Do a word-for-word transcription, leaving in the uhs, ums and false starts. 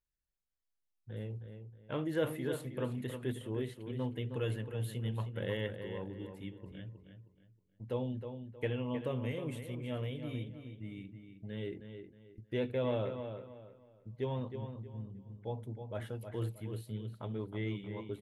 É, é um desafio assim para muitas pessoas que não tem, por exemplo, um cinema perto ou algo do tipo, né? Então, querendo ou não também, o streaming além de, de, né, de ter aquela de ter uma- um, um um ponto bastante positivo assim, a meu ver, e uma coisa